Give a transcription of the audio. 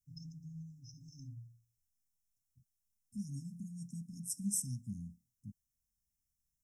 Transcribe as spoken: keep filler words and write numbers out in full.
Cara, entra aqui pra descansar, cara.